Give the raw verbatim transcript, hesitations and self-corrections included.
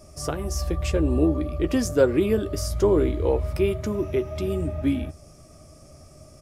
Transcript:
science fiction movie. It is the real story of K two eighteen B.